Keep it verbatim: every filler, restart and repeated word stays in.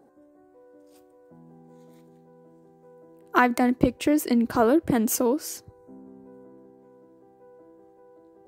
I've done pictures in colored pencils.